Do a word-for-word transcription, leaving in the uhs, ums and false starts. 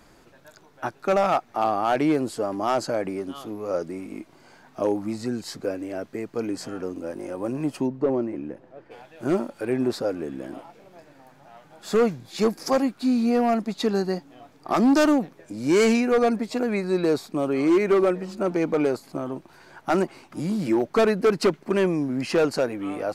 అక్కడ ఆ ఆడియన్స్, ఆ మాస్ ఆడియన్స్, అది ఆ విజిల్స్ కానీ, ఆ పేపర్లు ఇసరడం కానీ అవన్నీ చూద్దామని వెళ్ళాను. రెండు సార్లు వెళ్ళాను. సో ఎవరికి ఏమనిపించలేదే. అందరూ ఏ హీరో కనిపించినా విజిల్ వేస్తున్నారు, ఏ హీరో కనిపించినా పేపర్లు వేస్తున్నారు. అందు ఈ ఒకరిద్దరు చెప్పుకునే విషయాలు సార్ ఇవి.